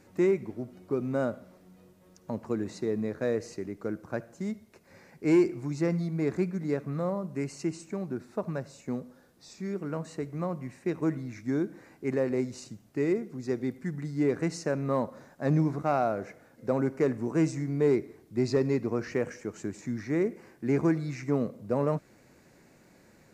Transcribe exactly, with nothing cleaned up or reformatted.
groupe commun entre le C N R S et l'école pratique, et vous animez régulièrement des sessions de formation sur l'enseignement du fait religieux et la laïcité. Vous avez publié récemment un ouvrage dans lequel vous résumez des années de recherche sur ce sujet, Les religions dans l'enseignement.